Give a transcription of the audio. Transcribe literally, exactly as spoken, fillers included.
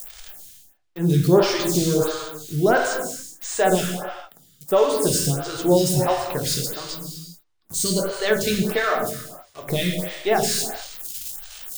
in the grocery store, let's set up those systems as well as the healthcare systems so that they're taken care of. Okay? Yes.